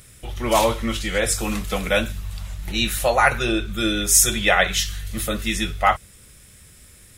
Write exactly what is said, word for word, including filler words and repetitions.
provável que não estivesse com um número tão grande. E falar de, de cereais infantis e de papas